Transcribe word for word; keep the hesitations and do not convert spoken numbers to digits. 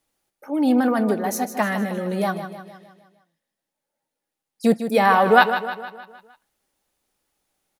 พรุ่งนี้มันวันหยุดราชการเนี่ยรู้หรือยังหยุดยาวด้วย